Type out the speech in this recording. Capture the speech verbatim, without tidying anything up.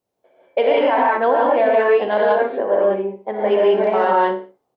It attacks military and other facilities in Levine Pond.